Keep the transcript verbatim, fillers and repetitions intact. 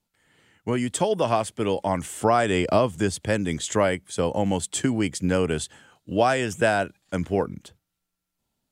Well, you told the hospital on Friday of this pending strike, so almost two weeks' notice. Why is that important?